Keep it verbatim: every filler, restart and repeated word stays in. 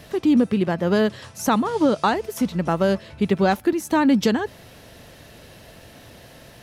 පැටීම පිළිබඳව සමාව අයද සිටින බව හිටපු ඇෆ්ගනිස්තාන ජනාධිපති